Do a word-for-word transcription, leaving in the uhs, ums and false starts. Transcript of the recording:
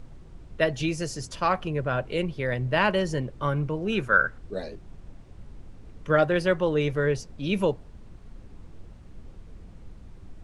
that Jesus is talking about in here, and that is an unbeliever. Right. Brothers are believers, evil